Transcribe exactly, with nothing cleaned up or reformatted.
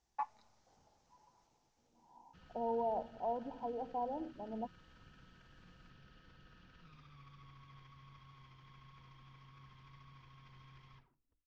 هو اه دي حقيقة فعلا. انا مثلا